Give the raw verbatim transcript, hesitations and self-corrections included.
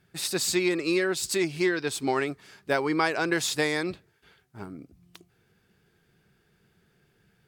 to see and ears to hear this morning, that we might understand um,